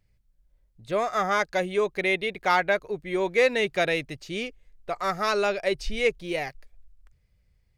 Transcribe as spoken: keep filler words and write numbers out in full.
जँ अहाँ कहियो क्रेडिट कार्डक उपयोगे नहि करैत छी तँ अहाँ लग अछिहे किएक?